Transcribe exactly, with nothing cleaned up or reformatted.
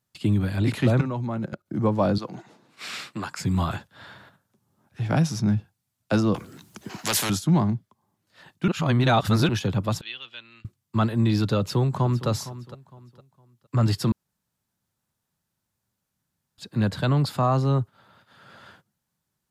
gegenüber ehrlich ich kriege nur noch meine Überweisung. Maximal. Ich weiß es nicht. Also, was würdest du machen? Du, das schaue ich mir da auch von Sinn gestellt habe. Was wäre, wenn man in die Situation kommt, dass man sich zum in der Trennungsphase